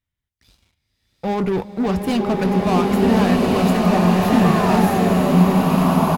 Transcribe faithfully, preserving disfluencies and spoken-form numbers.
Och då återigen kopplat tillbaka till det här att åstadkomma finnas.